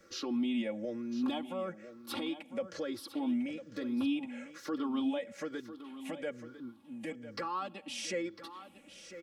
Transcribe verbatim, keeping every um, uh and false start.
Social media will never take the place or meet the need for the for the for the, the God-shaped